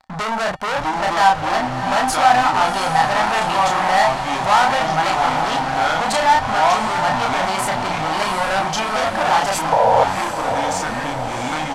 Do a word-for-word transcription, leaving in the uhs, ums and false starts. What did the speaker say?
डूंगरपुर, प्रतापगढ़, बंसवाड़ा आகிய நகரங்கள் வீற்றுள்ள வாகட் மலைப்பகுதி குஜராத் மற்றும் மத்திய பிரதேசத்தின் எல்லையோரம் ராஜஸ்தான்